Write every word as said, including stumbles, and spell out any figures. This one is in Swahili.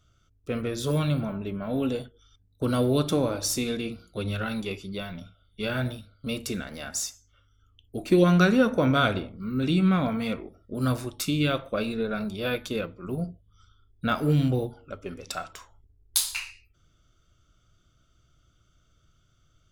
Pembezoni mwa mlima ule kuna uoto wa asili wenye rangi ya kijani, yaani miti na nyasi. Ukiuangalia kwa mbali, mlima wa Meru unavutia kwa ile rangi yake ya bluu na umbo la pembe tatu.